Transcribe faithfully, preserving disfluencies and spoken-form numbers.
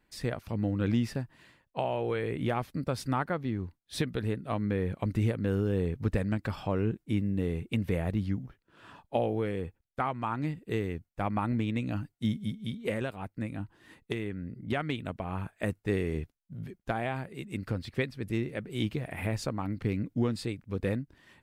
her fra Mona Lisa. Og øh, i aften, der snakker vi jo simpelthen om, øh, om det her med, øh, hvordan man kan holde en, øh, en værdig jul. Og øh, der er mange, øh, der er mange meninger i, i, i alle retninger. Øh, jeg mener bare, at øh, der er en, en konsekvens ved det, at ikke at have så mange penge, uanset hvordan.